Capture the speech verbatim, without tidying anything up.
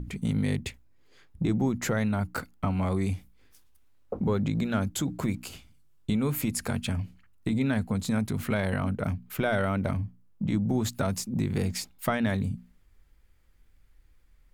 to him head. They both try knock am away, but the Guinea too quick. He no fit catch am. The Guinea continue to fly around am, fly around am. The bull start the vex. Finally,